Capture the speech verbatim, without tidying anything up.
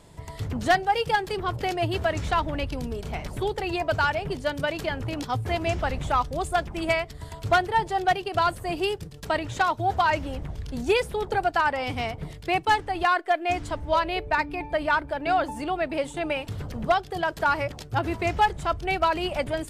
जनवरी के अंतिम हफ्ते में ही परीक्षा होने की उम्मीद है। सूत्र ये बता रहे हैं कि जनवरी के अंतिम हफ्ते में परीक्षा हो सकती है। पंद्रह जनवरी के बाद से ही परीक्षा हो पाएगी, ये सूत्र बता रहे हैं। पेपर तैयार करने, छपवाने, पैकेट तैयार करने और जिलों में भेजने में वक्त लगता है। अभी पेपर छपने वाली एजेंसी